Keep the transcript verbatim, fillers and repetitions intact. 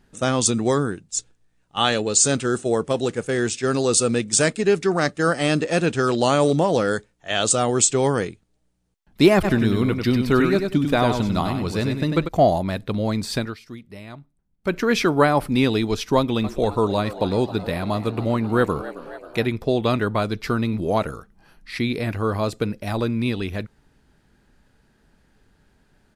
thousand words. Iowa Center for Public Affairs Journalism Executive Director and Editor Lyle Muller has our story. The afternoon of June thirtieth, two thousand nine was anything but calm at Des Moines Center Street Dam. Patricia Ralph Neely was struggling for her life below the dam on the Des Moines River, getting pulled under by the churning water. She and her husband, Alan Neely, had